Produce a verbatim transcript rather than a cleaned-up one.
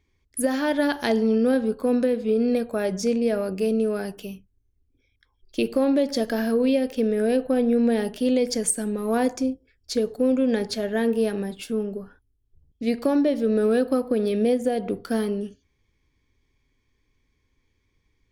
Zahara alinunua vikombe vinne kwa ajili ya wageni wake. Kikombe cha kahawia kimewekwa nyuma ya kile cha samawati, chekundu na cha rangi ya machungwa. Vikombe vimewekwa kwenye meza dukani.